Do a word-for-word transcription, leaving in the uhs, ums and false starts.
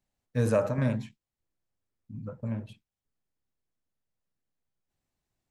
Exatamente. Exatamente.